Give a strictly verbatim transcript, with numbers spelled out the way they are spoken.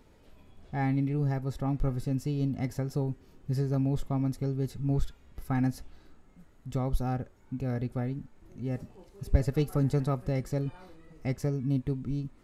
and you need to have a strong proficiency in Excel. So this is the most common skill which most finance jobs are uh, requiring. Yeah, specific functions of the Excel Excel need to be